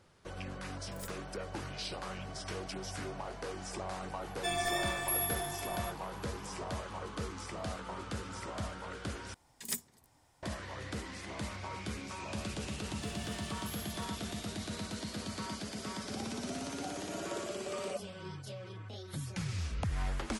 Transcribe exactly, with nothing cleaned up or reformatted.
Fake that we shine, still just feel my baseline, my baseline, my baseline, my baseline, my baseline, my baseline, my baseline, my baseline, my baseline. Dirty, dirty baseline.